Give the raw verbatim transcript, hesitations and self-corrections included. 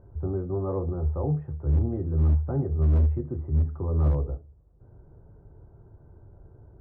что международное сообщество немедленно встанет на защиту сирийского народа.